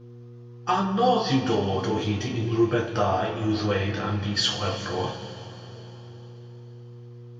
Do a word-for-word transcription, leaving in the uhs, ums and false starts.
Anodd yw dod o hyd i unrhyw beth da i'w ddweud am fis Chwefror.